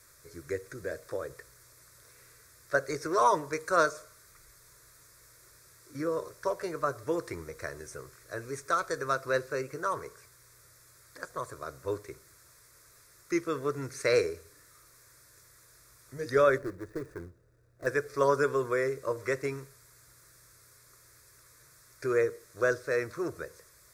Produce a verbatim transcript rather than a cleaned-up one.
You get to that point. But it's wrong because you're talking about voting mechanisms, and we started about welfare economics. That's not about voting. People wouldn't say majority decision as a plausible way of getting to a welfare improvement.